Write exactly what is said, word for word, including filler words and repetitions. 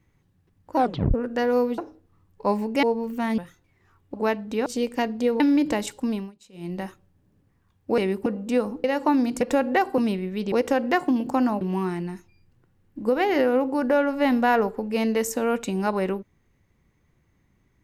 kwata oluddala obugenyi obuvanjuba ogwa ddyo kiikaddyo mita kikumi mu kyenda we ebikuddyo erako mita todde ku bibiri wetodde ku mukono omwana goberera oluguudo oluva embaala okugenda e Soroti nga bwe